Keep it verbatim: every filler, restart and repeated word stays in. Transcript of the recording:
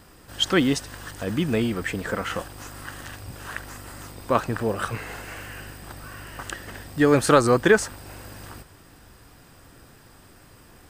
Что есть обидно и вообще нехорошо. Пахнет ворохом. Делаем сразу отрез.